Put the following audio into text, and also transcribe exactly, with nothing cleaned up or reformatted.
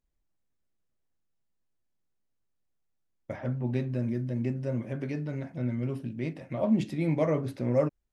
بحبه جدا جدا جدا، وبحب جدا ان احنا نعمله في البيت. احنا اه بنشتريه من بره باستمرار،